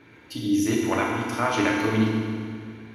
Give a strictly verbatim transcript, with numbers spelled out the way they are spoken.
Utilisé pour l'arbitrage et la communication.